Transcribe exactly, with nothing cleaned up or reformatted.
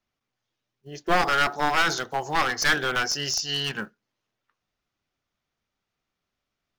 L'histoire de la province se confond avec celle de la Sicile.